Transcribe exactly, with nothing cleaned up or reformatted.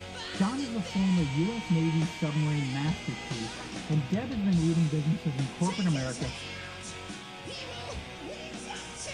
John is the former U S Navy submarine master chief, and Deb has been leading businesses in corporate America